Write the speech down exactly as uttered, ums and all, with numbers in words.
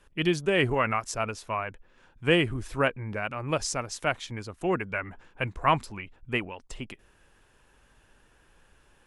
It is they who are not satisfied, they who threaten that unless satisfaction is afforded them, and promptly, they will take it.